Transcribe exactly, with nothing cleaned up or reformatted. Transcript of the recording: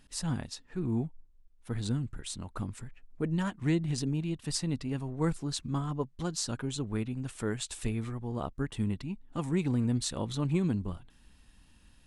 Besides, who, for his own personal comfort, would not rid his immediate vicinity of a worthless mob of bloodsuckers awaiting the first favorable opportunity of regaling themselves on human blood?